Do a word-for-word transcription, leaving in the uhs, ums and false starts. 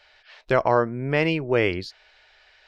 There are many ways